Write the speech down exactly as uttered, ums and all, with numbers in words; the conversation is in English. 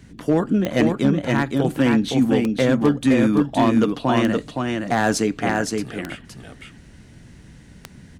important and important impactful and things you will ever do, ever do on the planet, on the planet as a parent. As a parent.